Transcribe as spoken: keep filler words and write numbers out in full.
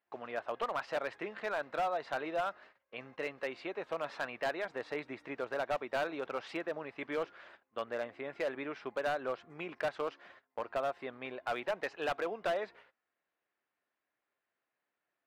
comunidad autónoma. Se restringe la entrada y salida en treinta y siete zonas sanitarias de seis distritos de la capital y otros siete municipios donde la incidencia del virus supera los mil casos por cada cien mil habitantes. La pregunta es